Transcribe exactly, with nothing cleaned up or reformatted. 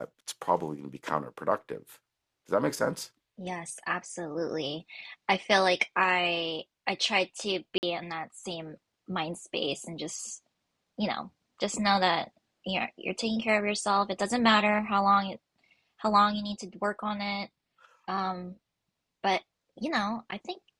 it's probably going to be counterproductive. Does that make sense? Yes, absolutely. I feel like I I try to be in that same mind space and just, you know, just know that you're you're taking care of yourself. It doesn't matter how long it how long you need to work on it. Um, but you know, I think